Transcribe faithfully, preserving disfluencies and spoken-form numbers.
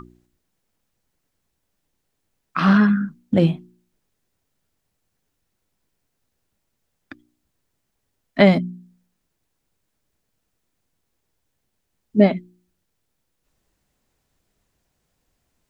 아, 네. 네. 네.